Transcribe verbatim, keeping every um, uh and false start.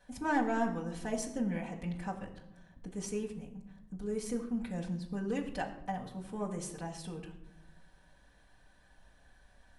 With my arrival, the face of the mirror had been covered, but this evening the blue silken curtains were looped up, and it was before this that I stood.